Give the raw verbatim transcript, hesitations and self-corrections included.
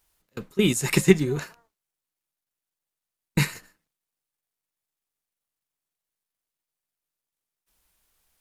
Uh, please continue.